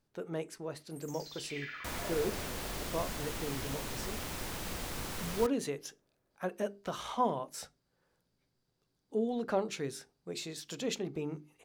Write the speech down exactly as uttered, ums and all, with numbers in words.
that makes Western democracy good, apart from it being democracy? What is it? And at the heart, all the countries which has traditionally been